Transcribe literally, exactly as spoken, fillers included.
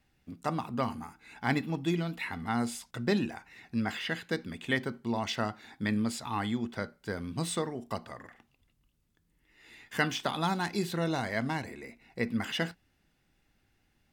نطمع ضانا أن تمضيلون حماس قبلة المخشختة مكلاتة بلاشة من مسعايوتة مصر وقطر. خمش تعلانا إسرائيلية ماريلي ات مخشخت